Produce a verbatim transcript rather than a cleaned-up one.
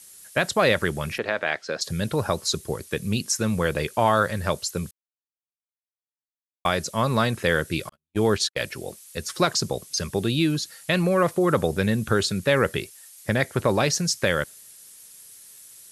That's why everyone should have access to mental health support that meets them where they are and helps them. Provides online therapy on your schedule. It's flexible, simple to use, and more affordable than in-person therapy. Connect with a licensed therapist